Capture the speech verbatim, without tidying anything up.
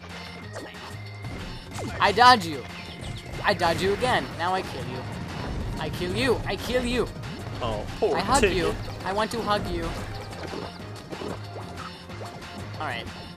I dodge you. I dodge you again. Now I kill you. I kill you. I kill you. Oh, poor I hug ticket. you. I want to hug you. Alright.